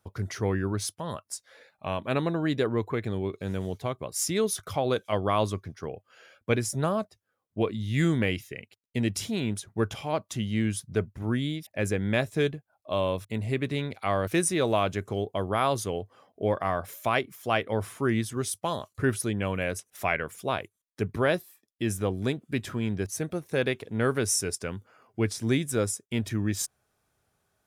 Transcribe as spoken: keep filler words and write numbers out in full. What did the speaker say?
control your response. Um, and I'm going to read that real quick, and then, we'll, and then we'll talk about it. SEALs call it arousal control, but it's not what you may think. In the teams, we're taught to use the breathe as a method of inhibiting our physiological arousal or our fight, flight, or freeze response, previously known as fight or flight. The breath is the link between the sympathetic nervous system, which leads us into response.